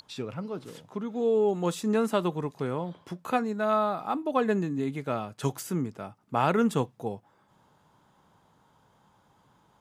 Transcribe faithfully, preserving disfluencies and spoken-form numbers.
지적을 한 거죠. 그리고 뭐 신년사도 그렇고요. 북한이나 안보 관련된 얘기가 적습니다. 말은 적고